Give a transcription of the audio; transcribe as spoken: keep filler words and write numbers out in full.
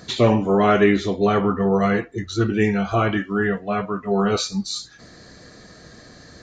stone varieties of labradorite exhibiting a high degree of Labradorescence.